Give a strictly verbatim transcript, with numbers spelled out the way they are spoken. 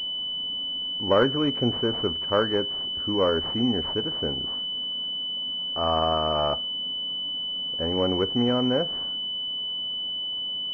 largely consists of targets who are senior citizens. Uh, anyone with me on this?